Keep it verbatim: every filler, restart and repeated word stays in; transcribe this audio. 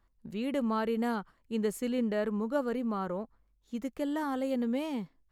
வீடு மாறினா இந்த சிலிண்டர், முகவரி மாறும். இதுக்கெல்லாம் அலையணுமே.